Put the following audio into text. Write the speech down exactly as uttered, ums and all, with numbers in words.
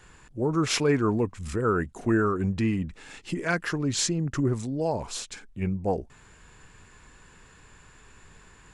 Warder Slater looked very queer indeed. He actually seemed to have lost in bulk.